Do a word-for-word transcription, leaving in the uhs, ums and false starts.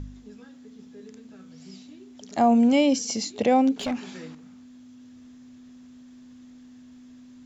а у меня есть сестренки